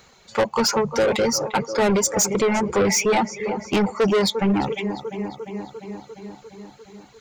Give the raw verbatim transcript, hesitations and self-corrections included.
pocos autores actuales que escriben poesía en judeo-español.